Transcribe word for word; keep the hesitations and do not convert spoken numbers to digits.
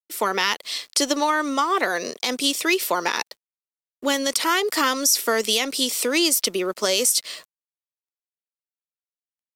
format to the more modern M P three format. When the time comes for the M P threes to be replaced,